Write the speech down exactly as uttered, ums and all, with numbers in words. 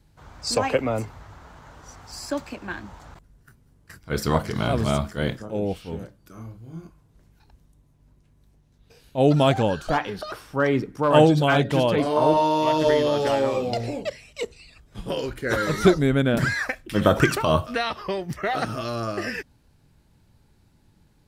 Socket Man. Socket Man. Oh, it's the Rocket Man. Wow, great. Awful. Oh, what? Oh my god. That is crazy. Bro, oh just, my god. Take, oh. Oh. Okay. That took me a minute. Maybe by Pixar. No, bro. Uh.